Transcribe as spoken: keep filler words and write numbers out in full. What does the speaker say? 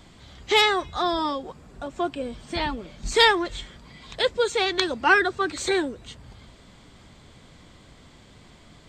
ham, uh, a fucking sandwich. Sandwich. This pussy ass nigga burned a fucking sandwich.